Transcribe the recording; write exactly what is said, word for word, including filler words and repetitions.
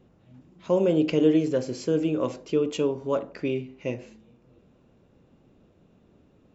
How Many Calories Does A Serving of Teochew Huat Kuih Have